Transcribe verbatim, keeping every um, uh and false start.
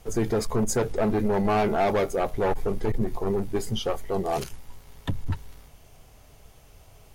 sich das Konzept an den normalen Arbeitsablauf von Technikern und Wissenschaftlern an.